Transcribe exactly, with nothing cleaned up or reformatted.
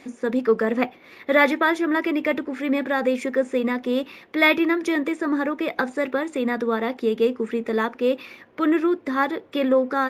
सभी को गर्व है। राज्यपाल शिमला के निकट कुफरी में प्रादेशिक सेना के प्लेटिनम जयंती समारोह के अवसर पर सेना द्वारा किए गए कुफरी तालाब के पुनरुद्धार के लोका